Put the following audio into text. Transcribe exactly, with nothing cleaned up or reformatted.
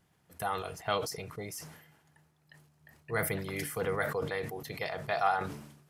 downloads helps increase revenue for the record label to get a better um,